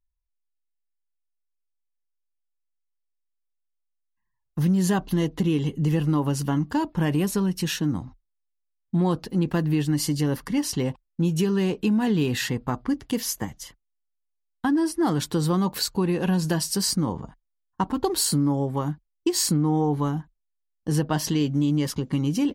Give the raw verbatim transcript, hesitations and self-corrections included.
Внезапная трель дверного звонка прорезала тишину. Мод неподвижно сидела в кресле, не делая и малейшей попытки встать. Она знала, что звонок вскоре раздастся снова, а потом снова и снова. За последние несколько недель